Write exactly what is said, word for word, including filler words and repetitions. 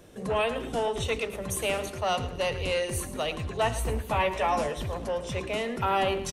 One whole chicken from Sam's Club that is like less than five dollars for a whole chicken. I